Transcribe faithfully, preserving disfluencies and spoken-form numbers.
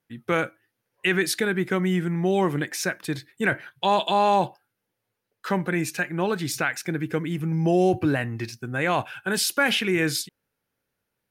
But if it's going to become even more of an accepted, you know, are our companies' technology stacks going to become even more blended than they are? And especially as